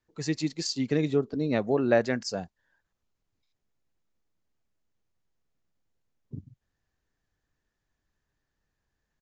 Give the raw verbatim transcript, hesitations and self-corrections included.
किसी चीज की सीखने की जरूरत नहीं है, वो लेजेंड्स हैं।